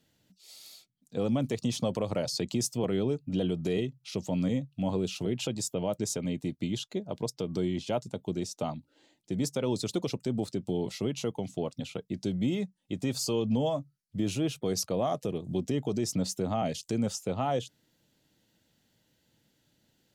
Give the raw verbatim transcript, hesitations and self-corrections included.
Елемент технічного прогресу, який створили для людей, щоб вони могли швидше діставатися, не йти пішки, а просто доїжджати та кудись там. Тобі створили цю штуку, щоб ти був, типу, швидше і комфортніше. І тобі, і ти все одно біжиш по ескалатору, бо ти кудись не встигаєш. Ти не встигаєш.